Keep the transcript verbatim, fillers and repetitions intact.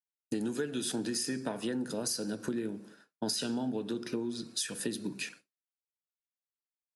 Des nouvelles de son décès parviennent grâce à Napoléon, ancien membre d'Outlaws sur Facebook.